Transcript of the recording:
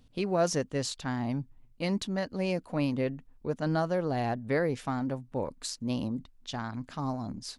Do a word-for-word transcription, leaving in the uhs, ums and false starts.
He was at this time intimately acquainted with another lad very fond of books named John Collins.